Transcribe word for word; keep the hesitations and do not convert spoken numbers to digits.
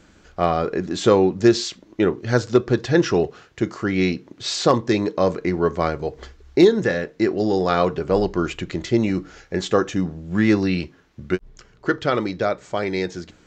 Uh, so this, you know, has the potential to create something of a revival, in that it will allow developers to continue and start to really build. Cryptonomy dot finance is